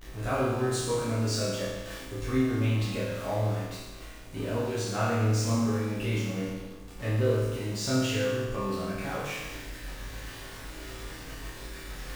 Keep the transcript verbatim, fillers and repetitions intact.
Without a word spoken on the subject, the three remained together all night, the elders nodding and slumbering occasionally, and Lilith getting some share of repose on a couch.